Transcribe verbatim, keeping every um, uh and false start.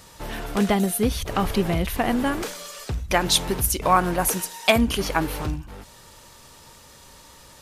Und deine Sicht auf die Welt verändern? Dann spitz die Ohren und lass uns endlich anfangen.